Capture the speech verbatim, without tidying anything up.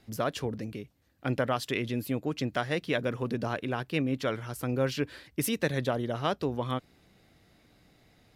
कब्जा छोड़ देंगे। अंतर्राष्ट्रीय एजेंसियों को चिंता है कि अगर होदेदाह इलाके में चल रहा संघर्ष इसी तरह जारी रहा तो वहां